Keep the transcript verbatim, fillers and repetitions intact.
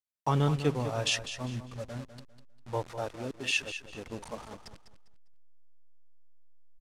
آنان که با اشک‌ها می‌کارند با فریاد شادی گلو خواهند.